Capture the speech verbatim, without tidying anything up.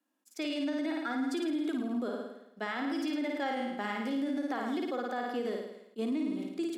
ചെയ്യുന്നതിന് അഞ്ചു മിനിറ്റ് മുമ്പ് ബാങ്ക് ജീവനക്കാരൻ ബാങ്കിൽ നിന്ന് തള്ളി പുറത്താക്കിയത് എന്നെ ഞെട്ടിച്ചു.